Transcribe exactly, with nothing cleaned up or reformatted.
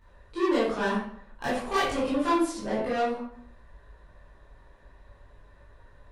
Do you know, Claire, I've quite taken a fancy to that girl.